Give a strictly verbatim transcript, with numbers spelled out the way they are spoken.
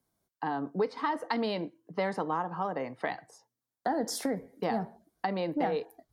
um, which has, I mean, there's a lot of holiday in France. Oh, it's true. Yeah. yeah. I mean, they, yeah.